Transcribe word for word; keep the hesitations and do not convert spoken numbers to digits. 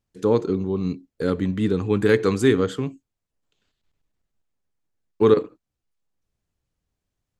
dort irgendwo ein Airbnb dann holen, direkt am See, weißt du? Oder,